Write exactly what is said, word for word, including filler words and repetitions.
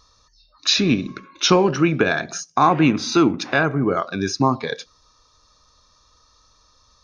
Cheap, tawdry bags are being sold everywhere in this market.